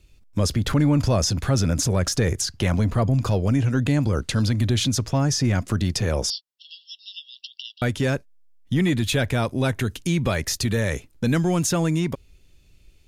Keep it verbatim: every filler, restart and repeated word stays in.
Must be twenty-one plus and present in select states. Gambling problem? Call one eight hundred gambler. Terms and conditions apply. See app for details. Bike yet? You need to check out Lectric E-Bikes today. The number one selling e-bike.